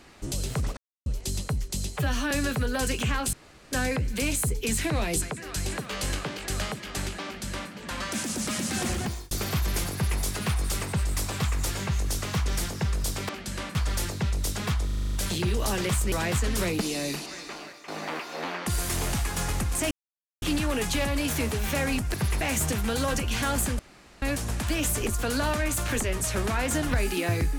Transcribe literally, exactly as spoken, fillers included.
The home of melodic house. No, this is Horizon. You are listening to Horizon Radio. Taking you on a journey through the very best of melodic house and this is Polaris presents Horizon Radio.